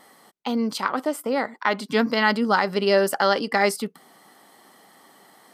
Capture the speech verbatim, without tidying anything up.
and chat with us there. I do jump in. I do live videos. I let you guys do